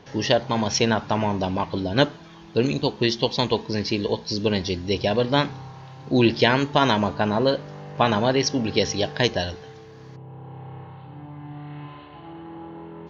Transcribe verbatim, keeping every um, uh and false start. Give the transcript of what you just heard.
Bu shartnoma Senat tomonidan ma'qullanib, bir ming to'qqiz yuz to'qson to'qqizinchi yil o'ttiz birinchi dekabrdan ulkan Panama kanali Panama Respublikasiga qaytarildi.